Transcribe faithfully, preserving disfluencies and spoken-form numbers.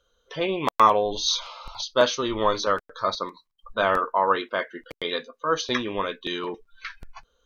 Painting models, especially ones that are custom, that are already factory painted, the first thing you want to do